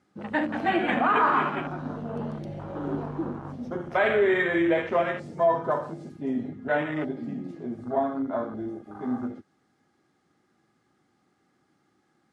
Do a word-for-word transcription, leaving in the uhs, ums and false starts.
But by the way, the electronic smog toxicity, grinding of the teeth, is one of the things that